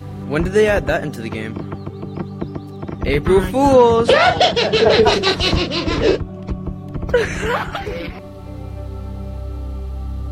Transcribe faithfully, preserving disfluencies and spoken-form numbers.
When did they add that into the game? April Fools!